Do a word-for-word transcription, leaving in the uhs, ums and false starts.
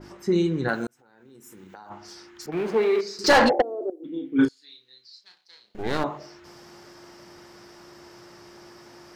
아인슈타인이라는 사람이 있습니다. 정세의 시작이라고도 볼 수 있는 신학자이고요.